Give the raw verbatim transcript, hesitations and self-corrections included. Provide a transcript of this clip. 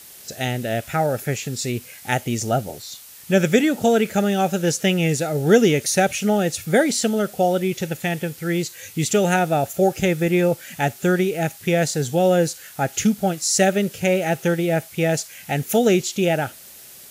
and uh, power efficiency at these levels. Now, the video quality coming off of this thing is uh, really exceptional. It's very similar quality to the Phantom threes. You still have uh, four K video at thirty F P S, as well as uh, two point seven K at thirty F P S, and Full H D at a